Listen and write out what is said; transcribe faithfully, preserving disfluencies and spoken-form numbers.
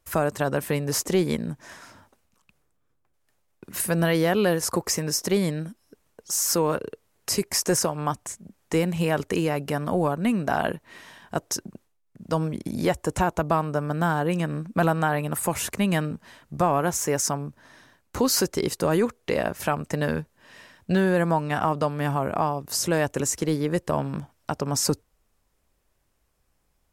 företrädare för industrin. För när det gäller skogsindustrin så tycks det som att det är en helt egen ordning där. Att de jättetäta banden med näringen, mellan näringen och forskningen bara ses som positivt och har gjort det fram till nu. Nu är det många av dem jag har avslöjat eller skrivit om att de har suttit